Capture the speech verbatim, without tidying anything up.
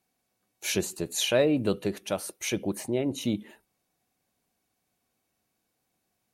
"Wszyscy trzej, dotychczas przykucnięci